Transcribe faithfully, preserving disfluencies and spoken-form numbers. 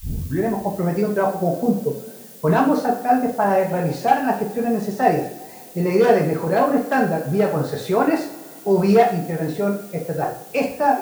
Bien, hemos comprometido un trabajo conjunto con ambos alcaldes para realizar las gestiones necesarias, en la idea de mejorar un estándar vía concesiones o vía intervención estatal. Esta